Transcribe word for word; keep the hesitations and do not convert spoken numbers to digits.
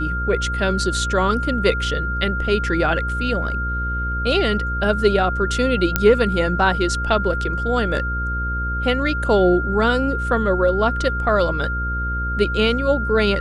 which comes of strong conviction and patriotic feeling, and of the opportunity given him by his public employment. Henry Cole wrung from a reluctant Parliament the annual grant